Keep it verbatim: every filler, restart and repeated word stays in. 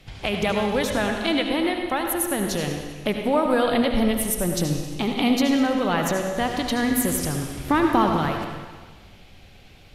a double wishbone independent front suspension, a four-wheel independent suspension, an engine immobilizer theft deterrent system, front fog light,